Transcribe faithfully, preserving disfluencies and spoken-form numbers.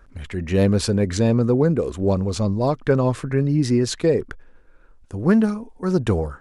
Mister Jameson examined the windows. One was unlocked and offered an easy escape. The window or the door?